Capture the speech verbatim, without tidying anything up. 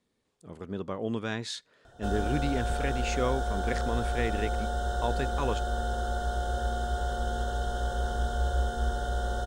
Over het middelbaar onderwijs en de Rudy en Freddy show van Brechtman en Frederik, die altijd alles